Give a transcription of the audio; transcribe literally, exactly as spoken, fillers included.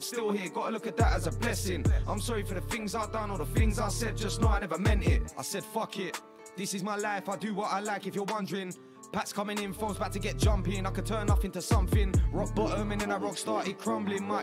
Still here, gotta look at that as a blessing. I'm sorry for the things I've done or the things I said, just know I never meant it. I said fuck it, this is my life, I do what I like if you're wondering. Pats coming in, phone's about to get jumping, I could turn nothing to something. Rock bottom and then I rock started crumbling. My